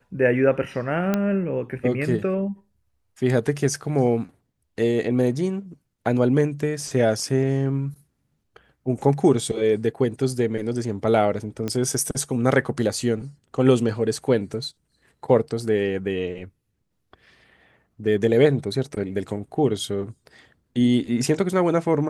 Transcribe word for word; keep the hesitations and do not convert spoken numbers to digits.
de ayuda personal o Ok. crecimiento. Fíjate que es como eh, en Medellín anualmente se hace mm, un concurso de, de cuentos de menos de cien palabras. Entonces, esta es como una recopilación con los mejores cuentos cortos de, de- de- del evento, ¿cierto? Del, del concurso. Y, y siento que es una buena forma